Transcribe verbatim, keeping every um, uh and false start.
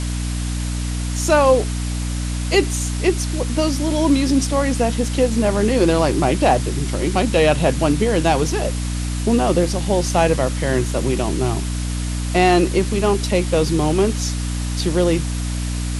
So it's it's those little amusing stories that his kids never knew. And they're like, my dad didn't drink. My dad had one beer and that was it. Well, no, there's a whole side of our parents that we don't know. And if we don't take those moments to really